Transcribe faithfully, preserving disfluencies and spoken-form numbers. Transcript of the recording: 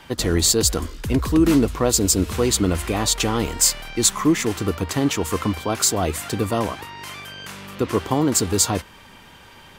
planetary system, including the presence and placement of gas giants, is crucial to the potential for complex life to develop. The proponents of this hypothesis